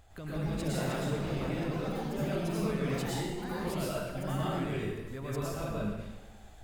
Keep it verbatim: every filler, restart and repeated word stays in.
कंपनीच्या व्यवस्थापन